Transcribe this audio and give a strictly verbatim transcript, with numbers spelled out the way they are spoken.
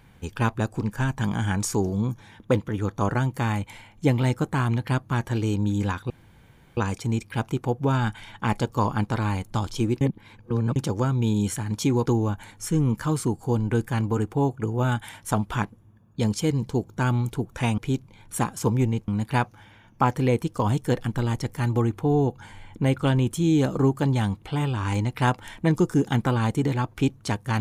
นี่ครับและคุณค่าทางอาหารสูงเป็นประโยชน์ต่อร่างกายอย่างไรก็ตามนะครับปลาทะเลมีหลากหลายชนิดครับที่พบว่าอาจจะก่ออันตรายต่อชีวิตเนื่องจากว่ามีสารชีวตัวซึ่งเข้าสู่คนโดยการบริโภคหรือว่าสัมผัสอย่างเช่นถูกตำถูกแทงพิษสะสมอยู่ในนะครับปลาทะเลที่ก่อให้เกิดอันตรายจากการบริโภคในกรณีที่รู้กันอย่างแพร่หลายนะครับนั่นก็คืออันตรายที่ได้รับพิษจากการ